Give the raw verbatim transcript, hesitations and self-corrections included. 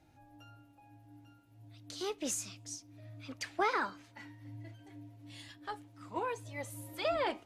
I can't be six. I'm twelve. Of course you're six.